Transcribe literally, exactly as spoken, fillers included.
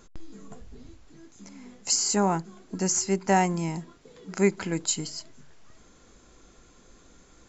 все до свидания выключись